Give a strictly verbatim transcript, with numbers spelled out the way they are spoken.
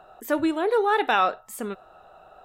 So we learned a lot about some of